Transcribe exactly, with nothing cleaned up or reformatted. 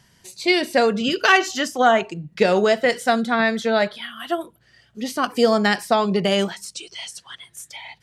too. So do you guys just like go with it sometimes? You're like, yeah, I don't, I'm just not feeling that song today. Let's do this one instead.